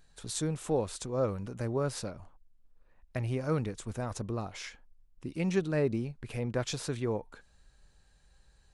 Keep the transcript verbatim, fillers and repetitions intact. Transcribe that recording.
was soon forced to own that they were so, and he owned it without a blush. The injured lady became Duchess of York.